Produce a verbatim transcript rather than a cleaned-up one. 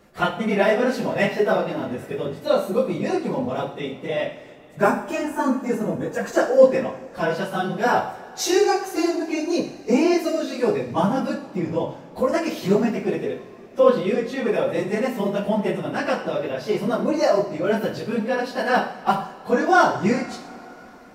勝手にライバル視もねしてたわけなんですけど、実はすごく勇気ももらっていて、学研さんっていうそのめちゃくちゃ大手の会社さんが中学生向けに映像授業で学ぶっていうのをこれだけ広めてくれてる。当時 YouTube では全然ねそんなコンテンツがなかったわけだし、そんな無理だよって言われてた自分からしたら、あ、これは YouTube